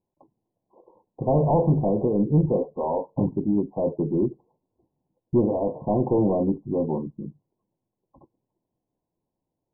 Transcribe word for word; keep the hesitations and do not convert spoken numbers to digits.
Drei Aufenthalte in Inzersdorf sind für diese Zeit belegt. Ihre Erkrankung war nicht überwunden.